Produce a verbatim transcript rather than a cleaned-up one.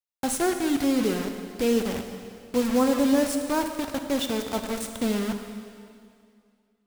A certain David, David, was one of the most trusted officials of this king.